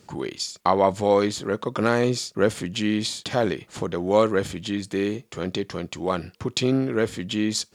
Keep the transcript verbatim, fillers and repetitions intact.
Grace. Our Voice recognized Refugees Tally for the World Refugees Day twenty twenty-one, putting refugees